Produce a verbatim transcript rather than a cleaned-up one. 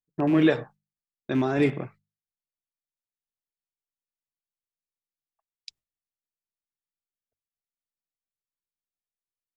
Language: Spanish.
No muy lejos, de Madrid, pues.